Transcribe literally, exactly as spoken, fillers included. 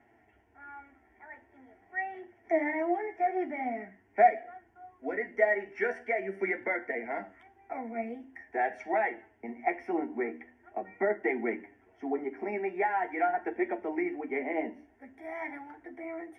Um, I like to be afraid. And I want a teddy bear. Hey, what did Daddy just get you for your birthday, huh? A rake. That's right, an excellent rake. A birthday rake. So when you clean the yard, you don't have to pick up the leaves with your hands. But Dad, I want the bear and